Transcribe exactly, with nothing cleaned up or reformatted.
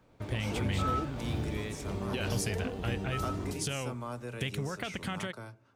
paying Jermaine. Yeah, I'll say that. I, I, so they can work out the contract